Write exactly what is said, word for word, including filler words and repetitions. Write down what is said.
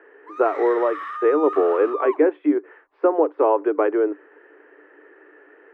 that were like saleable, and I guess you somewhat solved it by doing